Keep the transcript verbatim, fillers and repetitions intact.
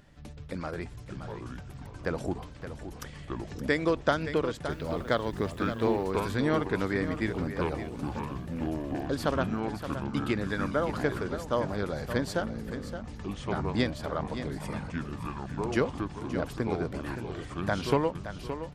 En Madrid, en Madrid. Te lo juro, te lo juro. Tengo tanto respeto al cargo que ostentó este señor que no voy a emitir comentario alguno. Él sabrá, él sabrá. Y quienes le nombraron jefe del Estado Mayor de la Defensa, también sabrán por qué lo hicieron. Yo, yo me abstengo de opinar. Tan solo, tan solo